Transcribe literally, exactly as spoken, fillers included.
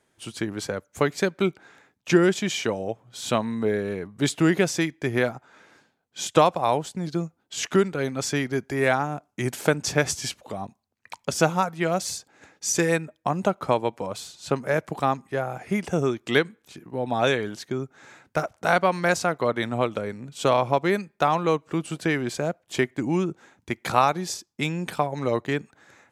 tv-serier. For eksempel Jersey Shore, som øh, hvis du ikke har set det her, stop afsnittet, skynd dig ind og se det. Det er et fantastisk program. Og så har de også serien Undercover Boss, som er et program, jeg helt havde glemt, hvor meget jeg elskede. Der, der er bare masser af godt indhold derinde. Så hop ind, download Pluto T V's app, tjek det ud. Det er gratis, ingen krav om login.